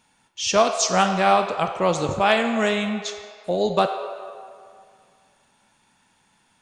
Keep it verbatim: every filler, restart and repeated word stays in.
Shots rang out across the firing range, all but